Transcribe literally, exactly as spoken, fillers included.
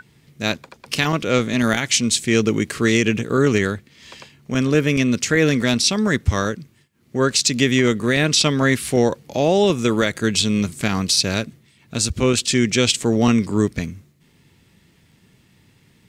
that count of interactions field that we created earlier, when living in the trailing grand summary part, works to give you a grand summary for all of the records in the found set, as opposed to just for one grouping.